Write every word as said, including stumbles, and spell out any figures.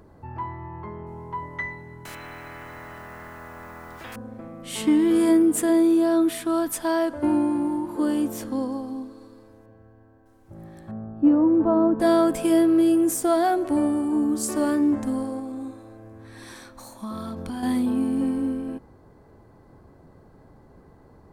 誓言怎样说才不会错？拥抱到天明算不算多？花瓣雨